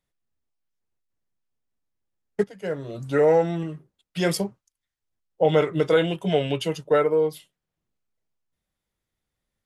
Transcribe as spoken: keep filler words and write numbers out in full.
Fíjate que mm, yo mm, pienso, o me, me trae muy, como muchos recuerdos